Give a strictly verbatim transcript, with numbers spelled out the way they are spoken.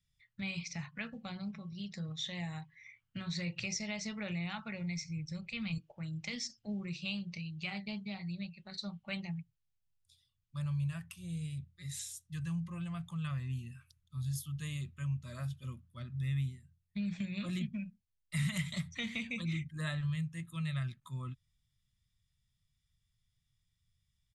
Me estás preocupando un poquito, o sea, no sé qué será ese problema, pero necesito que me cuentes urgente. Ya, ya, ya, dime qué pasó, cuéntame. Bueno, mira que pues, yo tengo un problema con la bebida. Entonces tú te preguntarás, pero ¿cuál bebida? Pues, li- Ujú. pues literalmente con el alcohol.